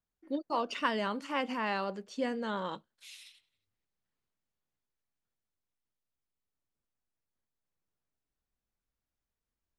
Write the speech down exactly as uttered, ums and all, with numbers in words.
古早产粮太太啊，我的天呐！